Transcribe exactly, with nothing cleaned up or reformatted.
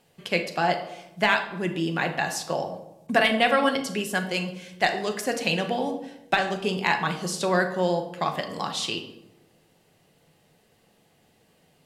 kicked butt, that would be my best goal. But I never want it to be something that looks attainable by looking at my historical profit and loss sheet.